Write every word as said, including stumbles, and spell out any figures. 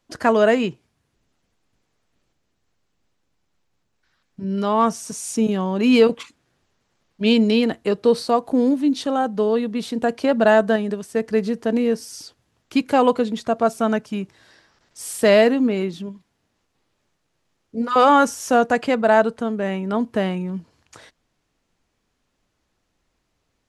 Muito calor aí? Nossa senhora. E eu, menina, eu tô só com um ventilador e o bichinho tá quebrado ainda. Você acredita nisso? Que calor que a gente tá passando aqui. Sério mesmo. Nossa, tá quebrado também. Não tenho.